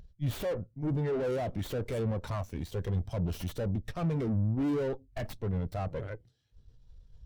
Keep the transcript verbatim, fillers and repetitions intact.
you start moving your way up. You start getting more confident. You start getting published. You start becoming a real expert in a topic. Right.